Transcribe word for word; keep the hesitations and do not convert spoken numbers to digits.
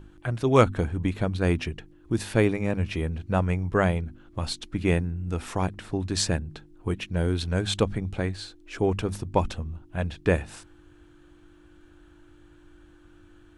and the worker who becomes aged, with failing energy and numbing brain, must begin the frightful descent, which knows no stopping place short of the bottom and death.